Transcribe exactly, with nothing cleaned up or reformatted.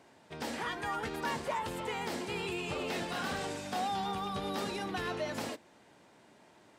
I know it's my destiny.